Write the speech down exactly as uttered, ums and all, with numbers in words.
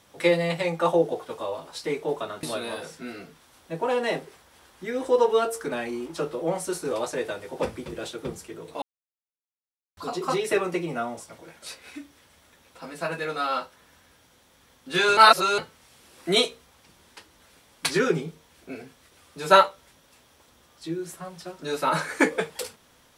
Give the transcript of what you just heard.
経年変化報告とかはしていこうかなと思います。うん、でこれね言うほど分厚くないちょっと音数数は忘れたんでここにピッて出しとくんですけど、ジーセブン 的に何音ですかこれ試されてるな。じゅうに じゅうに うんじゅうさんじゅうさんちゃうじゅうさん